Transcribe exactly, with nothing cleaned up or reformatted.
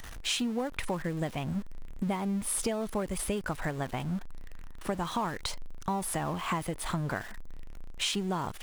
She worked for her living, then still for the sake of her living. For the heart also has its hunger. She loved.